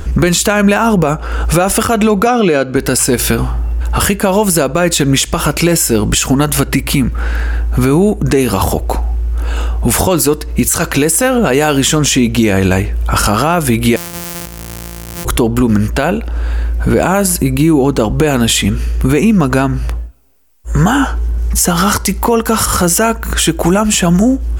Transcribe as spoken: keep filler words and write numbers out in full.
בין שתיים לארבע, ואף אחד לא גר ליד בית הספר. הכי קרוב זה הבית של משפחת לסר בשכונת ותיקים, והוא די רחוק. ובכל זאת, יצחק לסר היה הראשון שהגיע אליי. אחריו הגיע דוקטור בלומנטל, ואז הגיעו עוד הרבה אנשים, ואמא גם. מה? צרחתי כל כך חזק שכולם שמעו?